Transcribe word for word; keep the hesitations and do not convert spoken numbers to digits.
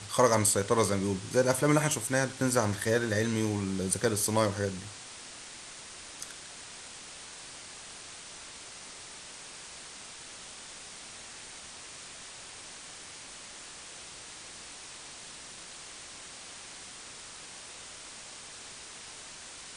خرج عن السيطرة زي ما بيقولوا، زي الأفلام اللي احنا شفناها اللي بتنزل عن الخيال العلمي والذكاء الاصطناعي والحاجات دي.